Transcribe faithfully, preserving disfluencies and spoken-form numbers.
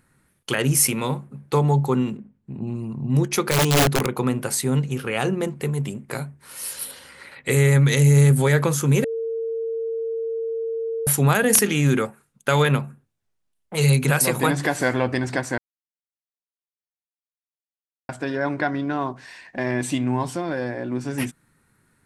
Clarísimo, tomo con mucho cariño tu recomendación y realmente me tinca. Em, eh, voy a consumir, fumar ese libro. Está bueno. Eh, gracias, No, Juan. tienes que hacerlo, tienes que hacerlo. Te lleva un camino eh, sinuoso de luces y